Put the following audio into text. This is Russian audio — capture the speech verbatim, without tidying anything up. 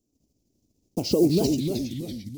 Пошел нафиг.